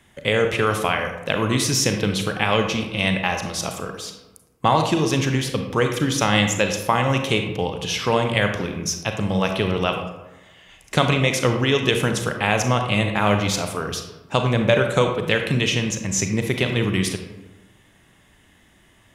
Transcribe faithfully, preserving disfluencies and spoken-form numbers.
air purifier that reduces symptoms for allergy and asthma sufferers. Molekule has introduced a breakthrough science that is finally capable of destroying air pollutants at the molecular level. The company makes a real difference for asthma and allergy sufferers, helping them better cope with their conditions and significantly reduce